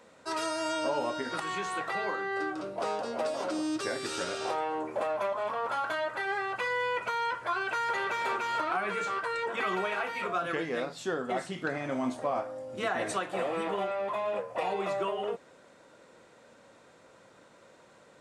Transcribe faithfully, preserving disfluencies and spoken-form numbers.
Oh, up here. Because it's just a chord. Okay, I can try it. I mean, just, you know, the way I think about okay, everything. Yeah, sure. Is, I keep your hand in one spot. Yeah, it's like, you know, people always go